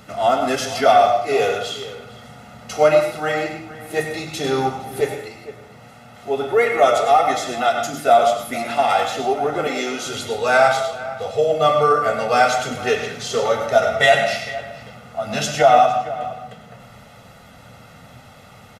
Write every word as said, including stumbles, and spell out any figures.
on this job is twenty-three fifty-two fifty. Well, the grade rod's obviously not two thousand feet high, so what we're going to use is the last, the whole number and the last two digits. So I've got a bench on this job.